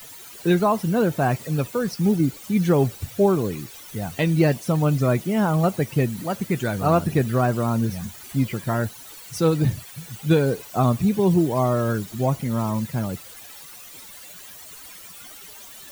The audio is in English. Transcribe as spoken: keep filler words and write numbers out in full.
But there's also another fact. In the first movie, he drove poorly. Yeah. And yet someone's like, yeah, I'll let the kid... Let the kid drive around. I'll let the kid drive around this yeah. future car. So the, the um, people who are walking around kind of like...